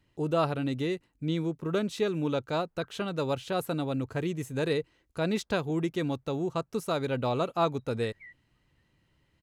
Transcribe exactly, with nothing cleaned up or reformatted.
ಉದಾಹರಣೆಗೆ, ನೀವು ಪ್ರುಡೆನ್ಶಿಯಲ್ ಮೂಲಕ ತಕ್ಷಣದ ವರ್ಷಾಶನವನ್ನು ಖರೀದಿಸಿದರೆ, ಕನಿಷ್ಠ ಹೂಡಿಕೆ ಮೊತ್ತವು ಹತ್ತು ಸಾವಿರ ಡಾಲರ್ ಆಗುತ್ತದೆ.